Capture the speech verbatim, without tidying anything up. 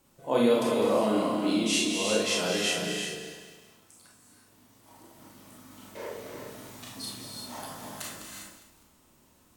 آیات قرآن به این شیوه اشاره شده.